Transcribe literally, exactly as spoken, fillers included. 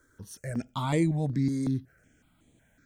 and I will be